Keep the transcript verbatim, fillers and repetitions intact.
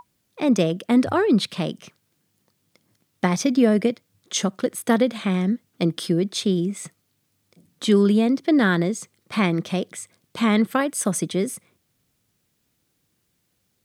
and egg and orange cake. Battered yogurt, chocolate-studded ham and cured cheese. Julienned bananas, pancakes, pan-fried sausages,